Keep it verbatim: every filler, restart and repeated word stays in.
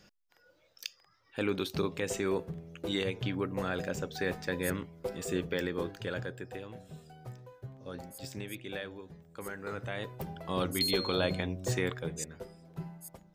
Hello दोस्तों, कैसे हो। ये है कीबोर्ड मोबाइल का सबसे अच्छा गेम। इसे पहले बहुत खेला करते थे हम, और जिसने भी खेला है वो कमेंट में बताए और वीडियो को लाइक एंड शेयर कर देना।